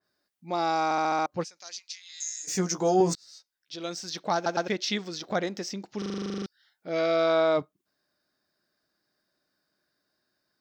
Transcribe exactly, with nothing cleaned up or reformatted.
uma porcentagem de field goals, de lances de quadrado efetivos de quarenta e cinco por cento. Uh,